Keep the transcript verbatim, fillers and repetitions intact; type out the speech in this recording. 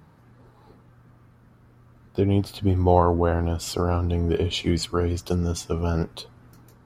There needs to be more awareness surrounding the issues raised in this event.